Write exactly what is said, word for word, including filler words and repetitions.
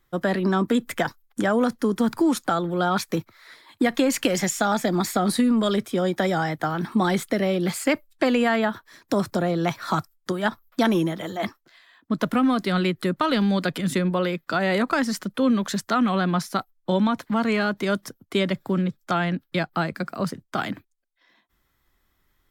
Perinne on pitkä ja ulottuu tuhatkuusisataaluvulle asti ja keskeisessä asemassa on symbolit, joita jaetaan maistereille seppeliä ja tohtoreille hattuja ja niin edelleen. Mutta promootioon liittyy paljon muutakin symboliikkaa ja jokaisesta tunnuksesta on olemassa omat variaatiot tiedekunnittain ja aikakausittain.